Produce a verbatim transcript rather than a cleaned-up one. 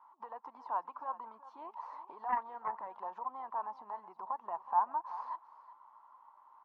de l'atelier sur la découverte des métiers, et là en lien donc avec la Journée internationale des droits de la femme.